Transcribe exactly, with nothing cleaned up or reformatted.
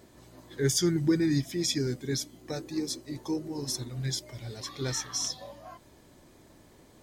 Es un buen edificio de tres patios y cómodos salones para las clases.